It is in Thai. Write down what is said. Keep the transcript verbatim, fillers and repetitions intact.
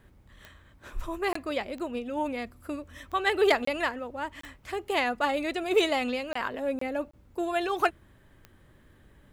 พ่อแม่กูอยากให้กูมีลูกไงคือพ่อแม่กูอยากเลี้ยงหลานบอกว่าถ้าแก่ไปก็จะไม่มีแรงเลี้ยงหลานแล้วอย่างเงี้ยแล้วกูเป็นลูกคน